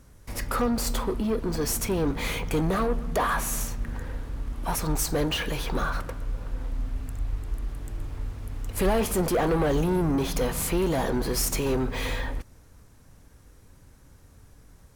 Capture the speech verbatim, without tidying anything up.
konstruierten System genau das, was uns menschlich macht. Vielleicht sind die Anomalien nicht der Fehler im System,